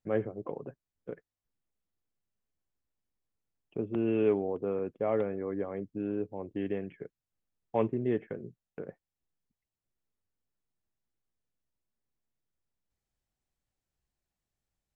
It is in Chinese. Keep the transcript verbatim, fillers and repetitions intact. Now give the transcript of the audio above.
蛮喜欢狗的。对，就是我的家人有养一只黄金猎犬，黄金猎犬。对，